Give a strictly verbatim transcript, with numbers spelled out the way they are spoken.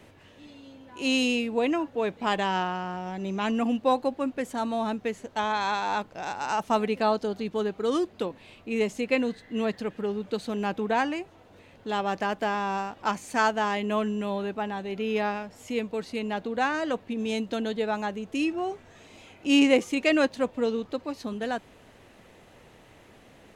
Y bueno, pues para animarnos un poco, pues empezamos a, empezar a, a, a fabricar otro tipo de productos y decir que nu- nuestros productos son naturales. La batata asada en horno de panadería cien por ciento natural, los pimientos no llevan aditivos y decir que nuestros productos pues son de la